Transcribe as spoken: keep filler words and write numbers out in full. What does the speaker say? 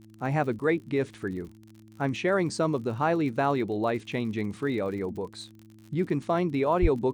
I have a great gift for you. I'm sharing some of the highly valuable life-changing free audiobooks. You can find the audiobook